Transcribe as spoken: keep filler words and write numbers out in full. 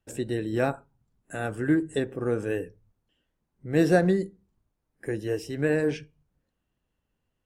Fidelia, un v'lu éprouvé. Mes amis, que dit Simège,